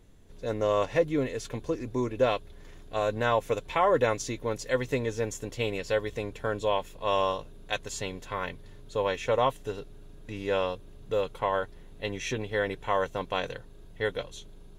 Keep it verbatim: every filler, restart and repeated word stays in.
and the head unit is completely booted up. Uh, now for the power down sequence, everything is instantaneous. Everything turns off uh, at the same time. So I shut off the the uh, the car, and you shouldn't hear any power thump either. Here goes.